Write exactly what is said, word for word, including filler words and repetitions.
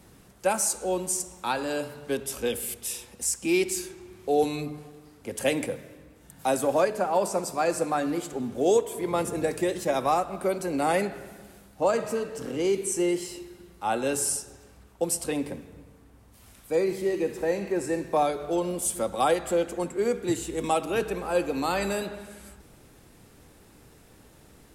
das uns alle betrifft. Es geht um Getränke. Also heute ausnahmsweise mal nicht um Brot, wie man es in der Kirche erwarten könnte. Nein, heute dreht sich alles ums Trinken. Welche Getränke sind bei uns verbreitet und üblich in Madrid im Allgemeinen?